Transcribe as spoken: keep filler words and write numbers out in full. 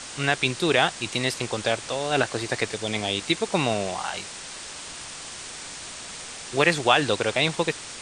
una pintura y tienes que encontrar todas las cositas que te ponen ahí. Tipo como... Ay, Where's Waldo? Creo que hay un juego que